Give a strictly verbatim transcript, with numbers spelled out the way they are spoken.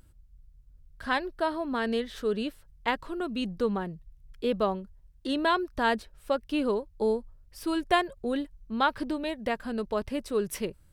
খানকাহ মানের শরীফ এখনও বিদ্যমান এবং ইমাম তাজ ফকীহ ও সুলতান উল মাখদুমের দেখানো পথে চলছে।